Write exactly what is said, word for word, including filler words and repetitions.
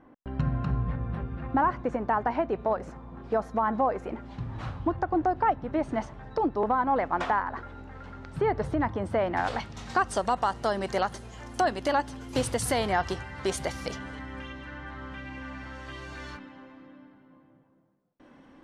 Mä lähtisin täältä heti pois, jos vaan voisin. Mutta kun toi kaikki business tuntuu vaan olevan täällä. Sijoitu sinäkin Seinäjoelle. Katso vapaat toimitilat. toimitilat piste seinäjoki piste fi